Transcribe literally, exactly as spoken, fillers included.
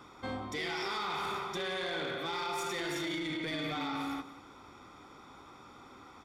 Der Achte war's, der sie bewacht.